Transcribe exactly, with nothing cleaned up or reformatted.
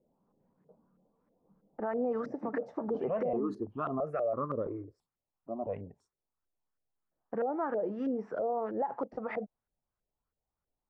رانيا يوسف ما كانتش في مش الجزء رانيا التاني. يوسف، لا انا قصدي على رنا رئيس. رنا رئيس. رنا رئيس، اه لا كنت بحب.